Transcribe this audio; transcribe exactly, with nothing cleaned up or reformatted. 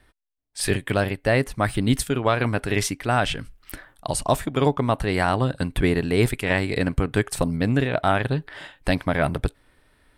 Circulariteit mag je niet verwarren met recyclage. Als afgebroken materialen een tweede leven krijgen in een product van mindere aarde, denk maar aan de